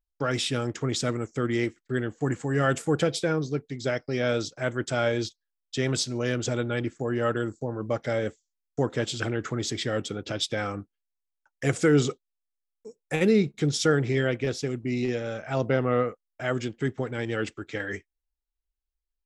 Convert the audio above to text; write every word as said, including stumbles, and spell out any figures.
Bryce Young, twenty-seven of thirty-eight for three hundred forty-four yards, four touchdowns, looked exactly as advertised. Jameson Williams had a ninety-four yarder, the former Buckeye, four catches, one hundred twenty-six yards and a touchdown. If there's any concern here, I guess it would be uh, Alabama averaging three point nine yards per carry.